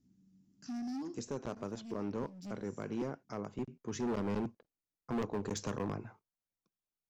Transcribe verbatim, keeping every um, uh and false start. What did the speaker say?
Aquesta etapa d'esplendor arribaria a la fi possiblement amb la conquesta romana.